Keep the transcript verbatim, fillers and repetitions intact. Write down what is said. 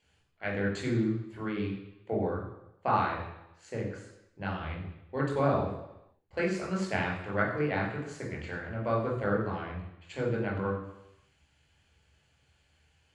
either two, three, four, five, six, nine, or twelve, placed on the staff directly after the signature and above the third line to show the number